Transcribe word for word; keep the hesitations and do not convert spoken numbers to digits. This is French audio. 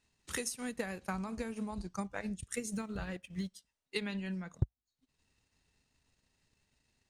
pression était un engagement de campagne du président de la République, Emmanuel Macron.